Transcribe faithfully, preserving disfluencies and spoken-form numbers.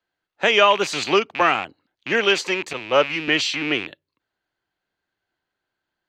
Hey, y'all, this is Luke Bryan. You're listening to Love You, Miss You, Mean It.